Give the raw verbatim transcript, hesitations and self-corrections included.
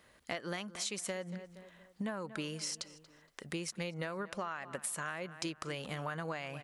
At length she said, "No, beast." The beast made no reply, but sighed deeply and went away.